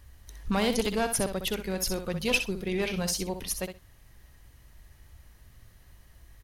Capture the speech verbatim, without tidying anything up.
Моя делегация подчеркивает свою поддержку и приверженность его представителям.